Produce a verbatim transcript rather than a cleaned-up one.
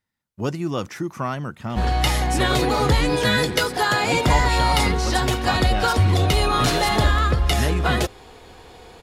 Whether you love true crime or comedy, celebrity interviews or news, we call the shots on What's in Your Podcast. Now you can